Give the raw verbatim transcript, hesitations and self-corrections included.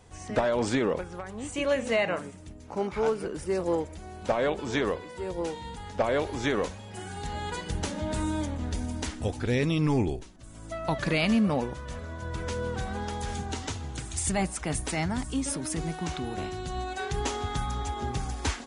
Dial zero. Sile zero. Compose zero. Dial zero. Zero. Dial zero. Okreni nulu. Okreni nulu. Svetska scena i susedne kulture.